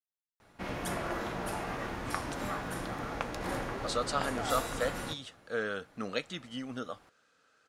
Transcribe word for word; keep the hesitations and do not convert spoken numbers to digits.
Og så tager han jo så fat i øh, nogle rigtige begivenheder.